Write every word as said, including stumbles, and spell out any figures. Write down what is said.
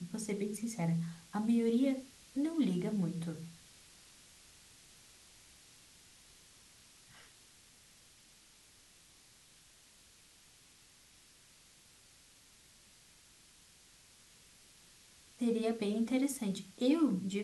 vou ser bem sincera, a maioria não liga muito. Seria bem interessante. Eu, de